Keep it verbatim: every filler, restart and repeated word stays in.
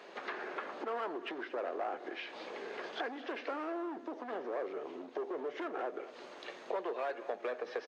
Não há motivos para alarmes. A Anitta está um pouco nervosa, um pouco emocionada. Quando o rádio completa sessenta